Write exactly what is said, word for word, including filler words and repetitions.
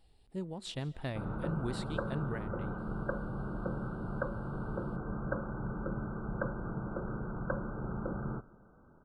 There was champagne and whiskey and brandy.